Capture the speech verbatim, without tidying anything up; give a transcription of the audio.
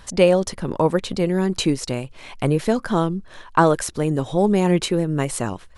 Dale to come over to dinner on Tuesday, and if he'll come, I'll explain the whole matter to him myself.